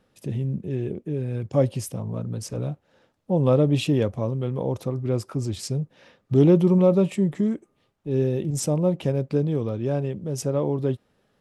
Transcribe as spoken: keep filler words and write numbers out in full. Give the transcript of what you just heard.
İşte Hin, e, e, Pakistan var mesela. Onlara bir şey yapalım. Böyle ortalık biraz kızışsın. Böyle durumlarda çünkü e, insanlar kenetleniyorlar. Yani mesela orada